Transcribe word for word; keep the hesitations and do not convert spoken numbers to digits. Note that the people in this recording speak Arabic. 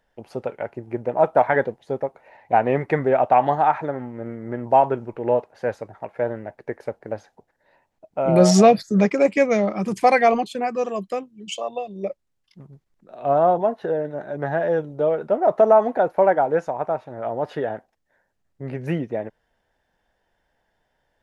تبسطك اكيد جدا، اكتر حاجه تبسطك. يعني يمكن بيبقى طعمها احلى من من من بعض البطولات اساسا، حرفيا انك تكسب كلاسيكو. آه. بالظبط، ده كده كده هتتفرج على ماتش نهائي دوري الابطال ان شاء الله ولا لا؟ اه ماتش ن- نهائي الدوري دوري الابطال، لا ممكن اتفرج عليه صراحه عشان يبقى ماتش يعني جديد يعني.